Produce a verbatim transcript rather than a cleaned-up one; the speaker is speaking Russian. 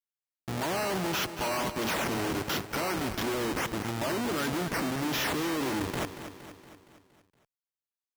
Мама с папой ссорятся. Как делать, чтобы мои родители не ссорились?